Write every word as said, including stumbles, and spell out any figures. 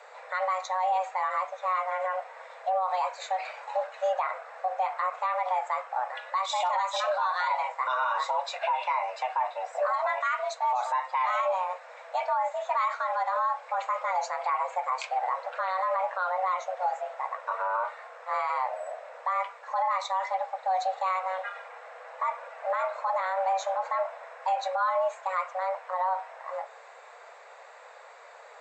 هم بچه های استراحتی کردن، هم این موقعیتی شد خوب دیدم، خوب دقت کردم و لذت بردم. بچه های کلاسم واقعا لذت بردم. شما چی کار کردین؟ چه کار تونستید؟ آره من قبلش فرصت کردم. بله یه توضیحی که برای خانواده ها فرصت نداشتم جلسه تشکیل بدم تو کانالم، ولی کامل براشون توضیح دادم. بعد خود بچه ها رو خیلی خوب توجیه کردم. بعد من خودم بهشون گفتم اجبار نیست که حتما حالا